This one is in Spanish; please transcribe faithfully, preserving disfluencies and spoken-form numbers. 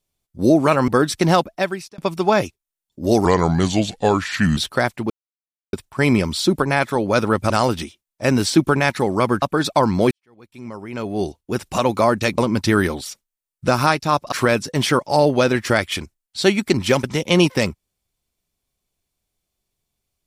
Wool Runner Birds can help every step of the way. Wool Runner Mizzles are shoes crafted with, with premium supernatural weather repellology, and the supernatural rubber uppers are moisture-wicking merino wool with puddle guard technical materials. The high top treads ensure all weather traction, so you can jump into anything.